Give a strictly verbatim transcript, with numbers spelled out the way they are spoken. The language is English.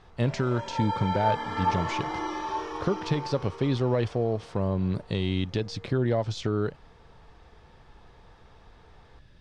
Enter to combat the jump ship. Kirk takes up a phaser rifle from a dead security officer